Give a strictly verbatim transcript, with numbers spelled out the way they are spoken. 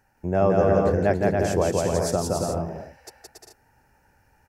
No, they're connected to Schweitzer somehow.